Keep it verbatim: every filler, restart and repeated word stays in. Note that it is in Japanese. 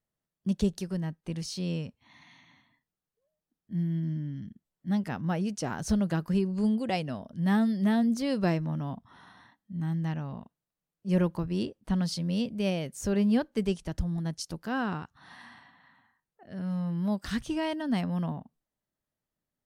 に結局なってるし、うーんなんかまあ言っちゃその学費分ぐらいの 何, 何十倍ものなんだろう喜び楽しみで、それによってできた友達とか、うんもうかけがえのないもの